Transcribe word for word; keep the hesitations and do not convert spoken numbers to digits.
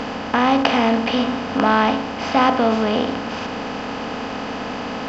I can pick my subway.